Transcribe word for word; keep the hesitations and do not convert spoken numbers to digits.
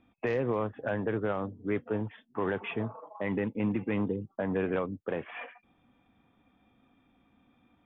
There was underground weapons production and an independent underground press.